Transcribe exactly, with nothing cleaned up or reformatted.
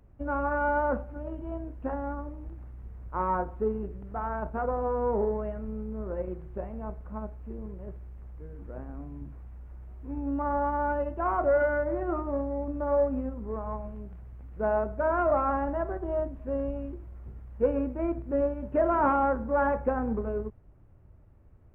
In our street in town, I seized by a fellow in the raid, saying, I've caught you, Mister Brown. My daughter, you know you've wronged the girl I never did see. He beat me till I was black and blue.